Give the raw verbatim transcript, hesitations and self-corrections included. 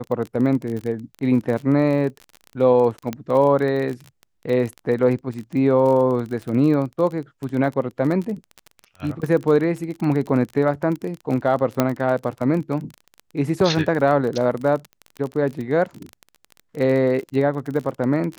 correctamente, desde el, el internet, los computadores, este, los dispositivos de sonido, todo que funciona correctamente. Y Claro. pues se podría decir que como que conecté bastante con cada persona en cada departamento. Y se hizo Sí, bastante agradable, la verdad. Yo podía llegar, eh, llegar a cualquier departamento